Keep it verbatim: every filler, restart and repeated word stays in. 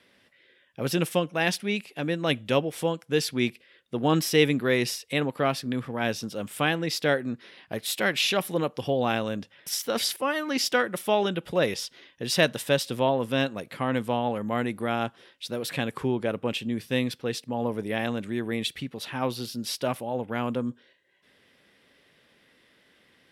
I was in a funk last week. I'm in like double funk this week. The one saving grace, Animal Crossing New Horizons. I'm finally starting, I start shuffling up the whole island. Stuff's finally starting to fall into place. I just had the Festival event like Carnival or Mardi Gras, so that was kind of cool. Got a bunch of new things, placed them all over the island, rearranged people's houses and stuff all around them.